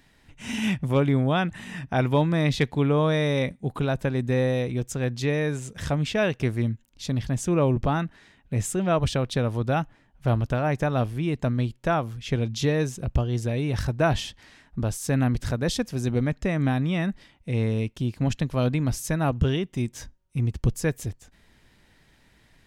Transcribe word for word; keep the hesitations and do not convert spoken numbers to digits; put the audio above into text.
ווליום אחת, האלבום שכולו הוקלט על ידי יוצרי ג'אז, חמישה הרכבים שנכנסו לאולפן ל-עשרים וארבע שעות של עבודה, והמטרה הייתה להביא את המיטב של הג'אז הפריזאי החדש בסצנה המתחדשת, וזה באמת מעניין, כי כמו שאתם כבר יודעים, הסצנה הבריטית היא מתפוצצת.